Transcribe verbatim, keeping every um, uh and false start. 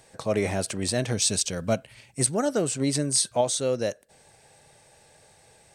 Claudia has to resent her sister. But is one of those reasons also that